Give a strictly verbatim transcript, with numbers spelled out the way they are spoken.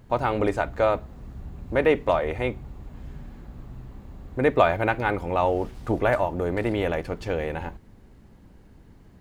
เพราะทางบริษัทก็ไม่ได้ปล่อยให้ไม่ได้ปล่อยให้พนักงานของเราถูกไล่ออกโดยไม่ได้มีอะไรชดเชยนะฮะ